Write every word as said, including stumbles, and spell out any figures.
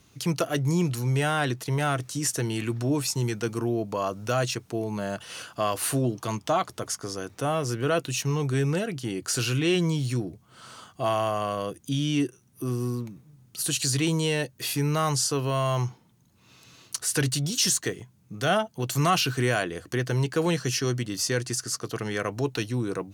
каким-то одним, двумя или тремя артистами, и любовь с ними до гроба, отдача полная, full контакт, так сказать, да, забирает очень много энергии, к сожалению. И с точки зрения финансово-стратегической, да, вот в наших реалиях, при этом никого не хочу обидеть, все артисты, с которыми я работаю и работаю,